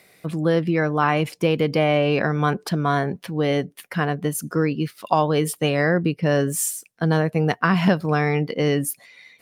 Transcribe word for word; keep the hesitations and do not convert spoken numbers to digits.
live your life day to day or month to month with kind of this grief always there, because another thing that I have learned is